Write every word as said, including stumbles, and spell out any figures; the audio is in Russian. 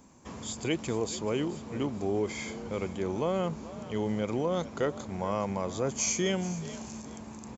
Встретила свою любовь, родила и умерла как мама. Зачем?